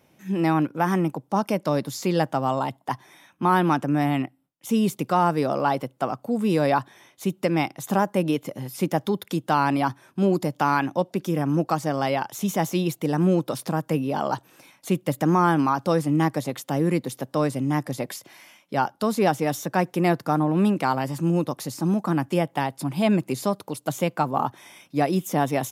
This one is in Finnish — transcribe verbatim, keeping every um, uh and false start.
Ne on vähän niin kuin paketoitu sillä tavalla, että maailma on tämmöinen siisti kaavioon laitettava kuvio ja sitten me strategit sitä tutkitaan ja muutetaan oppikirjan mukaisella ja sisäsiistillä muutostrategialla sitten sitä maailmaa toisen näköiseksi tai yritystä toisen näköiseksi. Ja tosiasiassa kaikki ne, jotka on ollut minkäänlaisessa muutoksessa mukana, tietää, että se on hemmetin sotkusta sekavaa ja itse asiassa